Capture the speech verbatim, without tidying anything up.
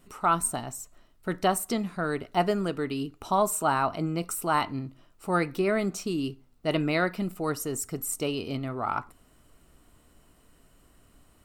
process for Dustin Hurd, Evan Liberty, Paul Slough, and Nick Slatton for a guarantee that American forces could stay in Iraq.